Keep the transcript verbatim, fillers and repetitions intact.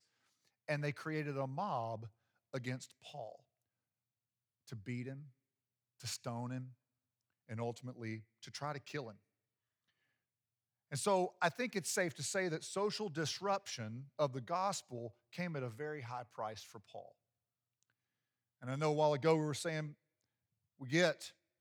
And they created a mob against Paul to beat him, to stone him, and ultimately to try to kill him. And so I think it's safe to say that social disruption of the gospel came at a very high price for Paul. And I know a while ago we were saying we get